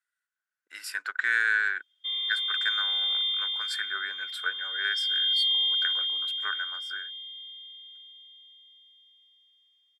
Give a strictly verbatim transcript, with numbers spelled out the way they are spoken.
Y siento que es porque no, no concilio bien el sueño a veces o tengo algunos problemas de,